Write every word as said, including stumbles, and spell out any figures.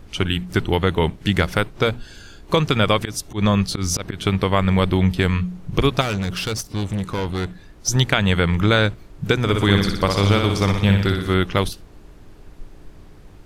czyli tytułowego Biga Fette, kontenerowiec płynący z zapieczętowanym ładunkiem, brutalny chrzest równikowy, znikanie we mgle, denerwujących pasażerów zamkniętych w klaustr...